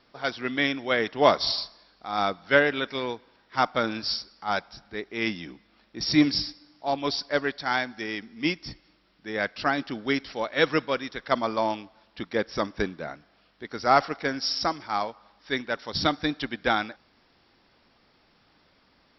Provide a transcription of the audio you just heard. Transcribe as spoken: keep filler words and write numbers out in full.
has remained where it was. Uh, very little happens at the A U. It seems almost every time they meet, they are trying to wait for everybody to come along to get something done. Because Africans somehow think that for something to be done,